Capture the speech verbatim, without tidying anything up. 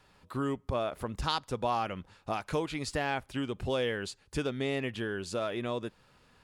group uh, from top to bottom, uh, coaching staff through the players to the managers, uh, you know, the